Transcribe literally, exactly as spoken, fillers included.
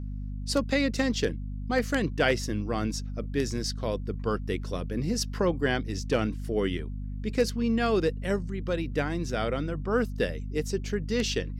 So pay attention. My friend Dyson runs a business called The Birthday Club, and his program is done for you because we know that everybody dines out on their birthday. It's a tradition.